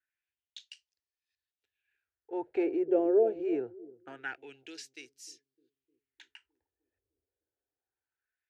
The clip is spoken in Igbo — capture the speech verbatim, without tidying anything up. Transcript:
Òkè Idonro Hill nọ na Ondo steeti.